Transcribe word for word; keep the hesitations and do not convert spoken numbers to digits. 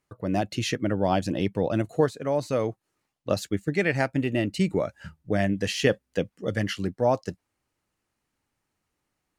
when that tea shipment arrives in April. And of course, it also, lest we forget, it happened in Antigua when the ship that eventually brought the